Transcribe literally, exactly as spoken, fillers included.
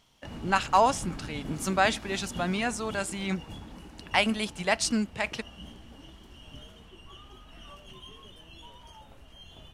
nach außen treten. Zum Beispiel ist es bei mir so, dass ich eigentlich die letzten Packclips